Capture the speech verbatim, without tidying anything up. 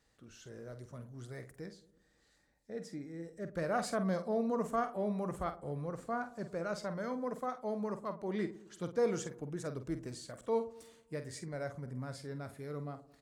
τους ε, ραδιοφωνικούς δέκτες. Έτσι, ε, επεράσαμε όμορφα, όμορφα, όμορφα, επεράσαμε όμορφα, όμορφα πολύ. Στο τέλος της εκπομπής θα το πείτε εσείς αυτό, γιατί σήμερα έχουμε ετοιμάσει ένα αφιέρωμα